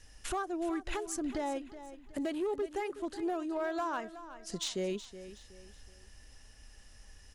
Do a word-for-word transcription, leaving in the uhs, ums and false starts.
Father will repent someday, and then he will be thankful to know you are alive, said she.